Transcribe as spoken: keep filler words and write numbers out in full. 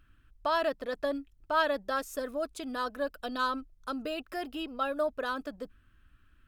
भारत रत्न, भारत दा सर्वोच्च नागरक अनाम, अम्बेडकर गी मरणोपरांत दित्ता